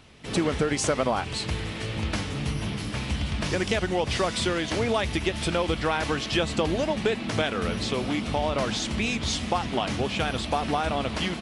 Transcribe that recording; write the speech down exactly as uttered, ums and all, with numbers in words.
Two and thirty-seven laps. In the Camping World Truck Series, we like to get to know the drivers just a little bit better, and so we call it our Speed Spotlight. We'll shine a spotlight on a few